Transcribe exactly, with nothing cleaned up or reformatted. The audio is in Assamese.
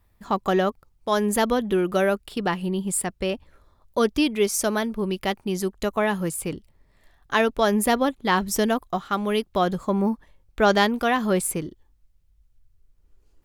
সকলক পঞ্জাৱত দুৰ্গৰক্ষী বাহিনী হিচাপে অতি দৃশ্যমান ভূমিকাত নিযুক্ত কৰা হৈছিল আৰু পঞ্জাৱত লাভজনক অসামৰিক পদসমূহ প্ৰদান কৰা হৈছিল।